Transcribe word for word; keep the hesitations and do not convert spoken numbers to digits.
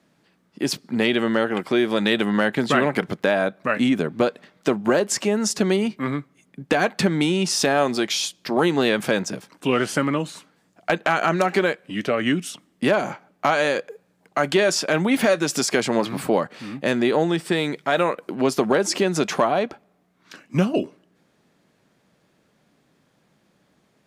It's Native American of Cleveland, Native Americans. Right. You're not going to put that right. either. But the Redskins, to me, mm-hmm. that to me sounds extremely offensive. Florida Seminoles? I, I, I'm not going to... Utah Utes? Yeah. I I guess, and we've had this discussion once mm-hmm. before, mm-hmm. and the only thing, I don't... Was the Redskins a tribe? No.